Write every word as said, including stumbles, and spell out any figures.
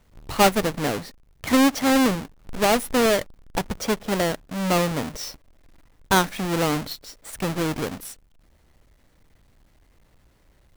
positive note, can you tell me, was there a particular moment after you launched Skingredients